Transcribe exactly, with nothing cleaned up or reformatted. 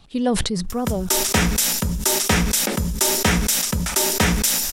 He loved his brother.